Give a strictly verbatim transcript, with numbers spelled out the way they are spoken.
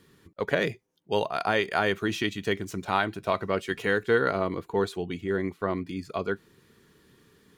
Okay. Well, I, I appreciate you taking some time to talk about your character. Um, of course, we'll be hearing from these other